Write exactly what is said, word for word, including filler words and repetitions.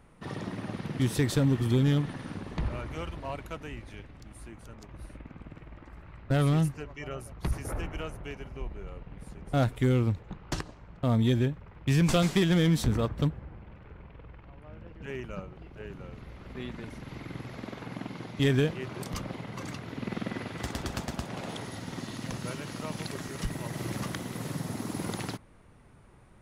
yüz seksen dokuz dönüyorum. Ya gördüm arkada iyice yüz seksen dokuz. Nerede lan? Siste biraz, siste biraz belirli oluyor abi. Heh gördüm. Tamam yedi. Bizim tank değil mi emin misiniz? Attım. Değil abi, değil abi. Değil değil. yedi. yedi. Ben etrafa bakıyorum.